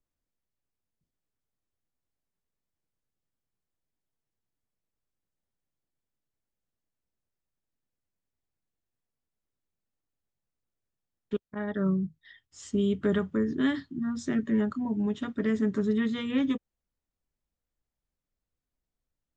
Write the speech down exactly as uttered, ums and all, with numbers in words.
Claro, sí, pero pues, eh, no sé, tenía como mucha pereza. Entonces yo llegué, yo